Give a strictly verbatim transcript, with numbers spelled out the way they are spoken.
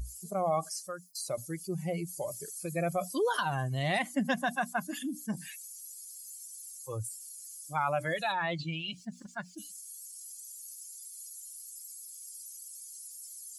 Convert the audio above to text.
pra Oxford só porque o Harry Potter foi gravado lá, né? Pô, fala a verdade, hein?